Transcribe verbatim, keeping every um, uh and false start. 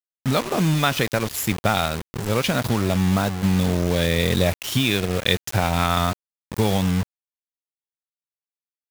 לא ממש הייתה לו סיבה, זה לא שאנחנו למדנו uh, להכיר את הגורן